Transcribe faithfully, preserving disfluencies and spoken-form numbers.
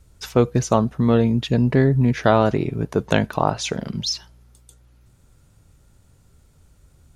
focus on promoting gender neutrality within their classrooms.